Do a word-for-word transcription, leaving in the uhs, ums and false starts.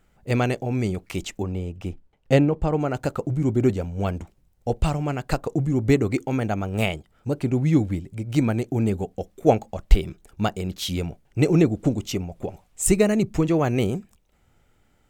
emane omiyo kech onege. En noparo mana kaka obiro bedo jamwandu. Oparo mana kaka obiro bedo gi omenda mang'eny ma kendo wiyo wil gi gima ne onego okwong otim, ma en chiemo. Ne onego kwongo chiemo mokwongo. Sigana ni puonjowa ni